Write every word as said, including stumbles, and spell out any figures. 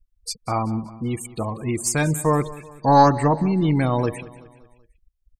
um, eve dot eve sanford, or drop me an email if you